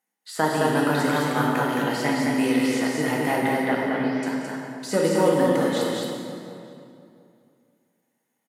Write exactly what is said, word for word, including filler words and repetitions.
Sadia makasi hampaan taljalla sängyn vieressä yhä täydellä unessa. Se oli kolmetoista.